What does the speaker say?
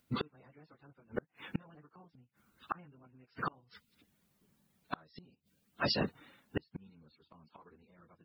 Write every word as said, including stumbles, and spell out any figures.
including my address or telephone number. No one ever calls me. I am the one who makes the calls. I see, I said. This meaningless response hovered in the air above the